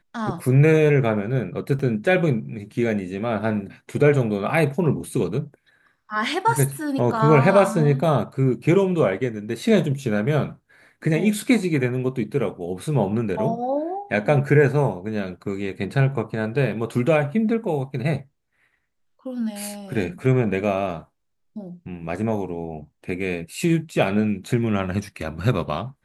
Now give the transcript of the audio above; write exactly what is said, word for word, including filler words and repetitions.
아, 군대를 가면은 어쨌든 짧은 기간이지만 한 두 달 정도는 아예 폰을 못 쓰거든. 아, 그러니까 어 그걸 해봤으니까, 어, 해봤으니까 그 괴로움도 알겠는데 시간이 좀 지나면 그냥 어, 익숙해지게 되는 것도 있더라고. 없으면 없는 대로. 약간 어, 그래서 그냥 그게 괜찮을 것 같긴 한데 뭐 둘 다 힘들 것 같긴 해. 그래. 그러네. 그러면 내가 어, 음, 마지막으로 되게 쉽지 않은 질문을 하나 해줄게. 한번 해봐봐.